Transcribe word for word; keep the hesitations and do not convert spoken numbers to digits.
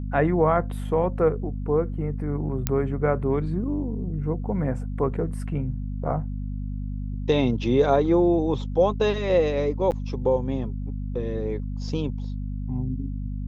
Aí o árbitro solta o puck entre os dois jogadores e o jogo começa. Puck é o de skin, tá? Entendi. Aí o- os pontos é, é igual futebol mesmo, é simples. Hum.